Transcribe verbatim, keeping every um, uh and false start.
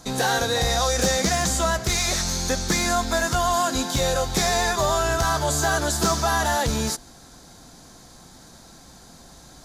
Tarde, hoy regreso a ti, te pido perdón y quiero que volvamos a nuestro paraíso.